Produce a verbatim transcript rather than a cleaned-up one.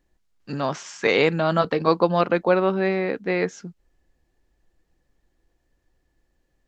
No sé, no, no tengo como recuerdos de, de eso.